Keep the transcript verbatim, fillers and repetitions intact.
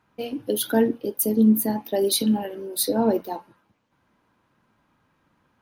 Euskal Etxegintza Tradizionalaren Museoa baitago.